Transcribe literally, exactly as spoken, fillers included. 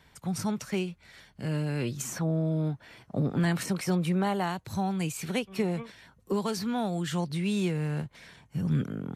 concentrés. Euh, ils sont, on a l'impression qu'ils ont du mal à apprendre. Et c'est vrai que, heureusement, aujourd'hui, euh, on,